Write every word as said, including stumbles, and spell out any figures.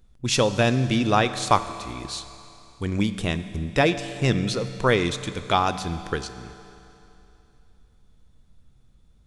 We shall then be like Socrates, when we can indite hymns of praise to the gods in prison.